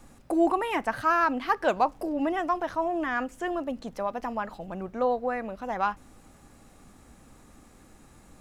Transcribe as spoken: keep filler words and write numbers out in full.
กูก็ไม่อยากจะข้ามถ้าเกิดว่ากูไม่ได้ต้องไปเข้าห้องน้ำซึ่งมันเป็นกิจวัตรประจำวันของมนุษย์โลกเว้ยมึงเข้าใจปะ